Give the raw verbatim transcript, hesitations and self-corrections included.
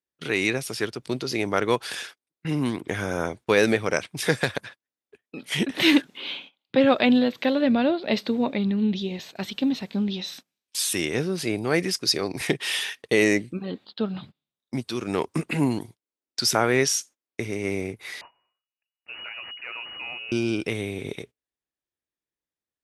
reír hasta cierto punto, sin embargo, ah, puedes mejorar. Pero en la escala de malos estuvo en un diez, así que me saqué un diez. Sí, eso sí, no hay discusión. Eh, De tu turno. mi turno. Tú sabes, eh, el, eh,